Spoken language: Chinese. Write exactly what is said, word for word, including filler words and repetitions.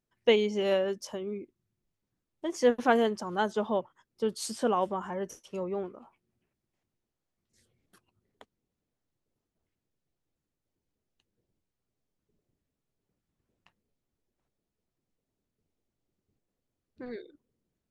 背一些成语。但其实发现长大之后，就吃吃老本还是挺有用的。嗯。